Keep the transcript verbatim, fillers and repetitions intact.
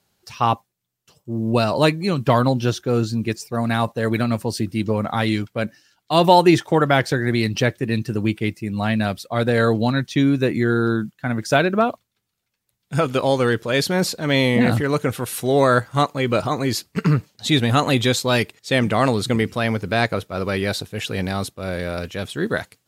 top twelve. Like, you know, Darnold just goes and gets thrown out there. We don't know if we'll see Debo and Ayuk, but of all these quarterbacks that are going to be injected into the Week eighteen lineups, are there one or two that you're kind of excited about? Of the all the replacements? I mean, yeah. if you're looking for floor, Huntley, but Huntley's, excuse me, Huntley, just like Sam Darnold, is going to be playing with the backups, by the way, yes, officially announced by uh, Jeff Zrebrek.